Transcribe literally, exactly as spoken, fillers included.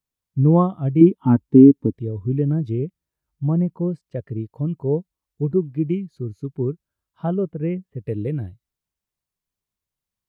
ᱱᱚᱣᱟ ᱟᱹᱰᱤ ᱟᱸᱴᱛᱮ ᱯᱟᱹᱛᱭᱟᱹᱣ ᱦᱩᱭᱞᱮᱱᱟ ᱡᱮ ᱢᱟᱱᱮᱠᱥᱚ ᱪᱟᱹᱠᱨᱤ ᱠᱷᱚᱱ ᱠᱚ ᱩᱰᱩᱠ ᱜᱤᱰᱤ ᱥᱩᱨᱥᱩᱯᱩᱨ ᱦᱟᱞᱚᱛ ᱨᱮ ᱥᱮᱴᱮᱨ ᱞᱮᱱᱟᱭ ᱾